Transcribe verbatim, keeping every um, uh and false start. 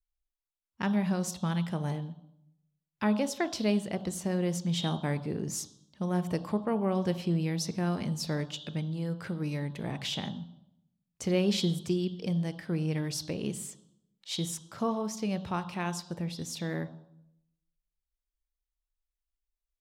I'm your host, Monica Lim. Our guest for today's episode is Michelle Varghese, who left the corporate world a few years ago in search of a new career direction. Today, she's deep in the creator space. She's co-hosting a podcast with her sister,